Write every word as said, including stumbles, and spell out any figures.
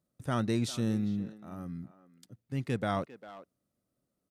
foundation, um, think about